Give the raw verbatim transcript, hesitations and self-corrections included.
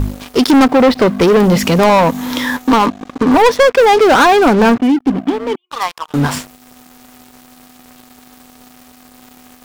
生きまくる人っているんですけど、まあ、申し訳ないけど、ああいうのは何回言っても全然意味ないと思います。